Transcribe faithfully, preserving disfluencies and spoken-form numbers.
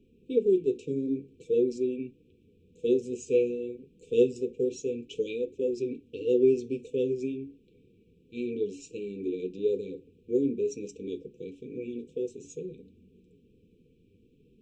You heard the term closing, close the sale, close the person, trail closing, always be closing. I understand the idea that we're in business to make a profit and we want to close the sale.